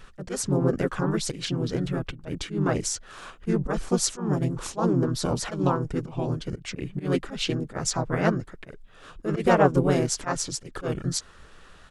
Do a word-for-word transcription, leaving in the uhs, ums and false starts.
At this moment their conversation was interrupted by two mice, who, breathless from running, flung themselves headlong through the hole into the tree, nearly crushing the grasshopper and the cricket, though they got out of the way as fast as they could, and